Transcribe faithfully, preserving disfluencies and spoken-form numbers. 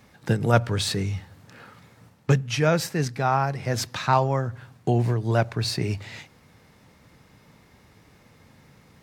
than leprosy. But just as God has power over leprosy,